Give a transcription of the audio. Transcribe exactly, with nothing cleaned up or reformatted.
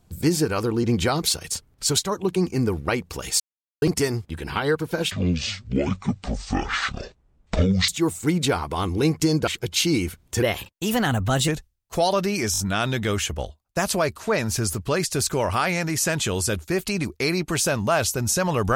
visit other leading job sites. So start looking in the right place. LinkedIn, you can hire professionals like a professional. Post your free job on linkedin dot achieve today. Even on a budget, quality is non-negotiable. That's why Quince is the place to score high-end essentials at fifty to eighty percent less than similar brands.